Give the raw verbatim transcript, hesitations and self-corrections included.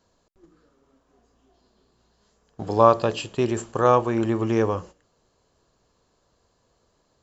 влад а четыре вправо или влево